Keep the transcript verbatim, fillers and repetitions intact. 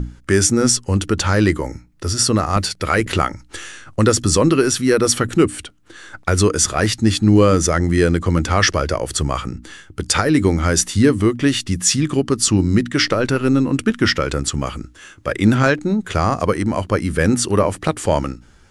Business und Beteiligung. Das ist so eine Art Dreiklang. Und das Besondere ist, wie er das verknüpft. Also es reicht nicht nur, sagen wir, eine Kommentarspalte aufzumachen. Beteiligung heißt hier wirklich, die Zielgruppe zu Mitgestalterinnen und Mitgestaltern zu machen. Bei Inhalten, klar, aber eben auch bei Events oder auf Plattformen.